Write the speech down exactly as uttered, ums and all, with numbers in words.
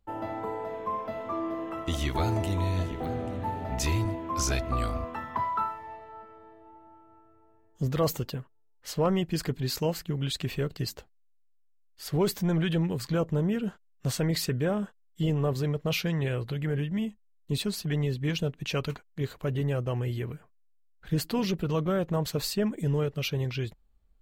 Евангелие день за днем. Здравствуйте, с вами епископ Переславский, Угличский феоктист. Свойственным людям взгляд на мир, на самих себя и на взаимоотношения с другими людьми несет в себе неизбежный отпечаток грехопадения Адама и Евы. Христос же предлагает нам совсем иное отношение к жизни.